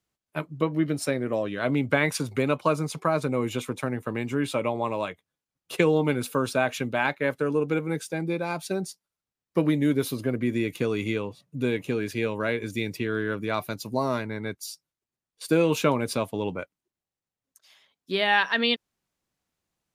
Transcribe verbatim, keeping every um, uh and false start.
but we've been saying it all year. I mean, Banks has been a pleasant surprise. I know he's just returning from injury, so I don't want to like kill him in his first action back after a little bit of an extended absence. But we knew this was going to be the Achilles heel, the Achilles heel, right? Is the interior of the offensive line, and it's still showing itself a little bit. Yeah, I mean,